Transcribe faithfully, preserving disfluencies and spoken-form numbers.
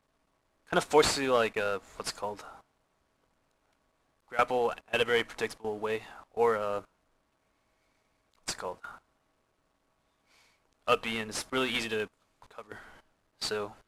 kind of forces you like uh, what's it called? Grapple at a very predictable way, or uh, what's it called? Up B, and it's really easy to cover. So